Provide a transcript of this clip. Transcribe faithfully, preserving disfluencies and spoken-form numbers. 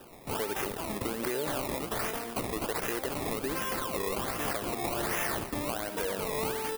for the game.